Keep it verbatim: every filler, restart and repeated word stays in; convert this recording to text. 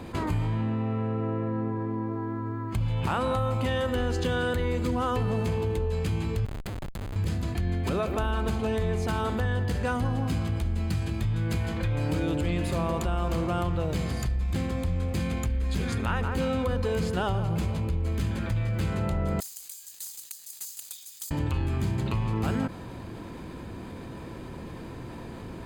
How long can this journey go on? Will I find the place I'm meant to go? Will dreams fall down around us, just like the winter snow?